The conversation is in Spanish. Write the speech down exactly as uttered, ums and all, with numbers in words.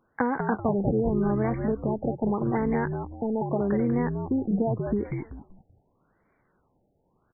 Ha aparecido en obras de teatro como Nana, Ana Karenina y Jackie.